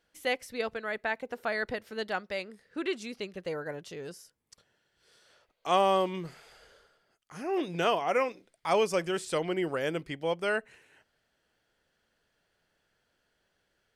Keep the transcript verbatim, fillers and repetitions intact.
Six, we open right back at the fire pit for the dumping. Who did you think that they were going to choose? Um, I don't know. I don't, I was like, there's so many random people up there.